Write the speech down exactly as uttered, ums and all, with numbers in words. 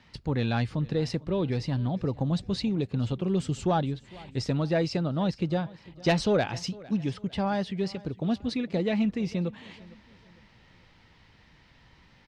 por el iPhone trece Pro. Yo decía, no, pero ¿cómo es posible que nosotros los usuarios estemos ya diciendo, no, es que ya, ya es hora? Así, uy, yo escuchaba eso y yo decía, pero ¿cómo es posible que haya gente diciendo,